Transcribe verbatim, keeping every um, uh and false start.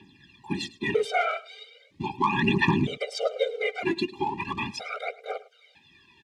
คริสเตียนบอกว่าแนวทางนี้เป็นส่วนหนึ่งในภารกิจของรัฐบาลสหรัฐครับ